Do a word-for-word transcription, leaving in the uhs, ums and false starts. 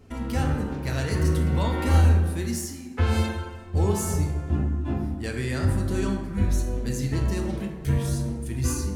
Car elle était toute bancale, Félicie aussi. Il y avait un fauteuil en plus, mais il était rempli de puces, Félicie.